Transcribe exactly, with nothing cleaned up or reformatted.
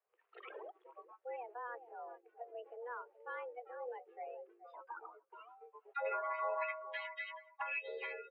We're Bartol, but we cannot find the dormitory.